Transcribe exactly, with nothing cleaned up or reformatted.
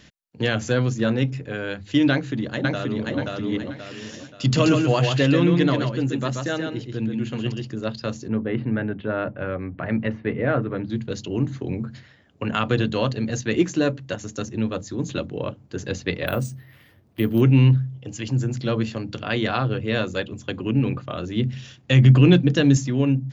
Ja, servus Yannick. Äh, vielen Dank für die Einladung, für die, Einladung, die, die tolle, tolle Vorstellung. Vorstellung. Genau, genau, ich bin Sebastian. Ich bin, wie du schon richtig gesagt hast, Innovation Manager ähm, beim S W R, also beim Südwestrundfunk, und arbeite dort im S W R X-Lab. Das ist das Innovationslabor des S W Rs. Wir wurden, inzwischen sind es glaube ich schon drei Jahre her, seit unserer Gründung quasi, äh, gegründet mit der Mission,